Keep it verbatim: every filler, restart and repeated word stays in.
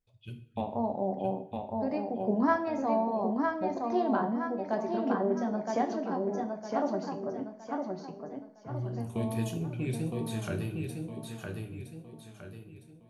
그리고 어어어어어어어어어. 그리고 공항에서 뭐 공항에서 호텔 많은 곳까지 호텔 그렇게 멀지 많은 않아. 곳까지 지하철 그렇게 멀지 타고 않아. 바로 갈 지하철 수 타고 있거든. 바로 갈 수 있거든. 음, 거의 그래서 대중교통이 생각보다 잘 돼 있는 게 생각보다 잘 돼 있는 게 생각보다 잘 돼 있는 게 생각보다 잘 돼 있는 게 생각